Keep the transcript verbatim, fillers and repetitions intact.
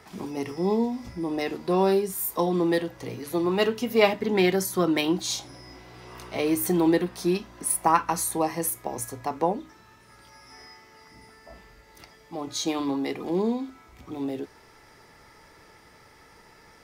Número um, número dois ou número três. O número que vier primeiro à sua mente é esse número que está a sua resposta, tá bom? Montinho número um, número